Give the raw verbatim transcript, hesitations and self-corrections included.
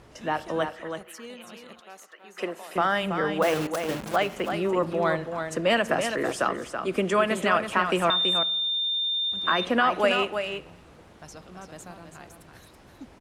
to that electric. You can find your way to the life that you were born to manifest for yourself. You can join us now at Kathy Hart. I cannot wait.